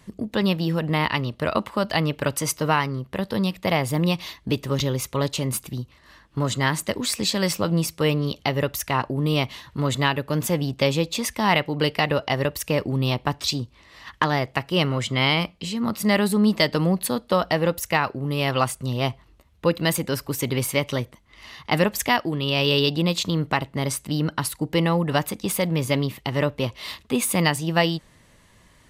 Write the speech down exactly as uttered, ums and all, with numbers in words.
Úplně výhodné ani pro obchod, ani pro cestování, proto některé země vytvořily společenství. Možná jste už slyšeli slovní spojení Evropská unie, možná dokonce víte, že Česká republika do Evropské unie patří. Ale taky je možné, že moc nerozumíte tomu, co to Evropská unie vlastně je. Pojďme si to zkusit vysvětlit. Evropská unie je jedinečným partnerstvím a skupinou dvaceti sedmi zemí v Evropě. Ty se nazývají